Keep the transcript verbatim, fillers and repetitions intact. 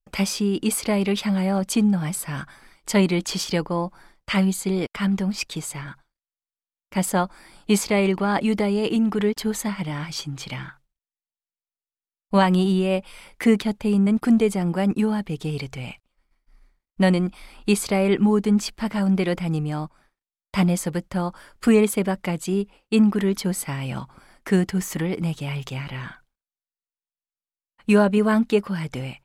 다시 이스라엘을 향하여 진노하사 저희를 치시려고 다윗을 감동시키사 가서 이스라엘과 유다의 인구를 조사하라 하신지라. 왕이 이에 그 곁에 있는 군대장관 요압에게 이르되 너는 이스라엘 모든 지파 가운데로 다니며 단에서부터 브엘세바까지 인구를 조사하여 그 도수를 내게 알게 하라. 요압이 왕께 고하되